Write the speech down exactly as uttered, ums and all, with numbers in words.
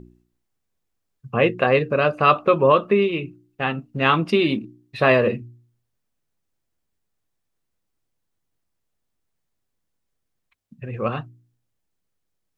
भाई ताहिर फराज साहब तो बहुत ही क्या- नामची शायर है। अरे वाह।